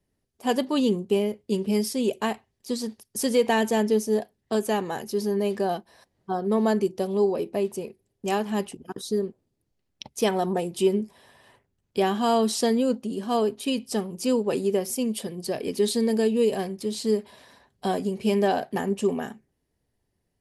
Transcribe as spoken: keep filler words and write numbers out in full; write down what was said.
他这部影片影片是以爱就是世界大战就是二战嘛，就是那个呃诺曼底登陆为背景，然后它主要是讲了美军然后深入敌后去拯救唯一的幸存者，也就是那个瑞恩，就是呃影片的男主嘛。